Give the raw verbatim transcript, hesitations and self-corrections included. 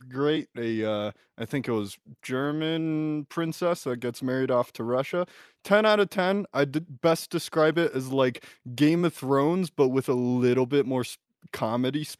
great. A, uh, I think it was German princess that gets married off to Russia. ten out of ten. I'd best describe it as like Game of Thrones, but with a little bit more s comedy